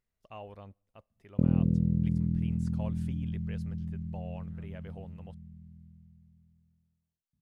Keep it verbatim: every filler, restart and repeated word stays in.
auran att till och med att liksom prins Carl Philip blev som ett litet barn bredvid honom och